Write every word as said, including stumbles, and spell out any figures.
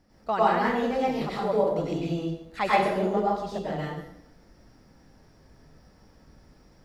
ก่อนหน้านี้ก็ยังทำตัวปกติดีใครจะรู้ว่าคิดแบบนั้น